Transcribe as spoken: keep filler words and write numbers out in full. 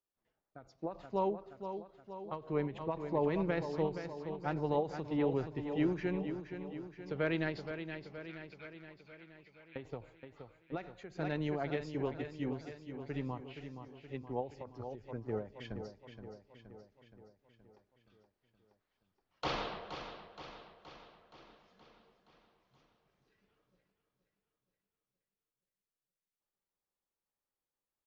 That's blood flow, flow, flow, how to image blood flow in vessels, and we'll also deal with diffusion. It's a very nice, very nice, very nice, very nice, very nice, very nice of lectures, and then you, I guess, you will diffuse pretty much into all sorts of different directions.